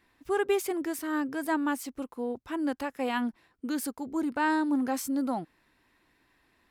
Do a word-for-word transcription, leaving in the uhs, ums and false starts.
बेफोर बेसेन गोसा गोजाम मासिफोरखौ फान्नो थाखाय आं गोसोखौ बोरैबा मोनगासिनो दं।